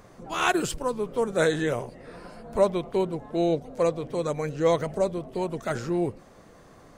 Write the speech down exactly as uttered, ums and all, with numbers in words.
Vários produtores da região. Produtor do coco, produtor da mandioca, produtor do caju.